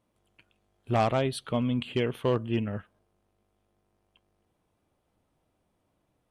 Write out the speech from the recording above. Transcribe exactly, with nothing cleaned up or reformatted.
Lara is coming here for dinner.